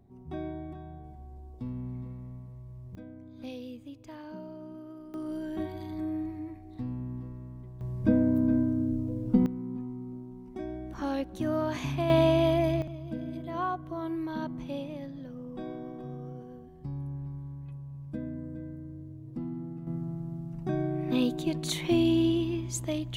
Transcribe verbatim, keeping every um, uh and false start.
Lay thee down, park your head up on my pillow, naked trees they